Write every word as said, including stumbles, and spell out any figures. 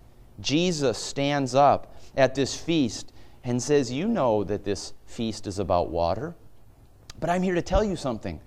Jesus stands up at this feast and says, you know that this feast is about water, but I'm here to tell you something.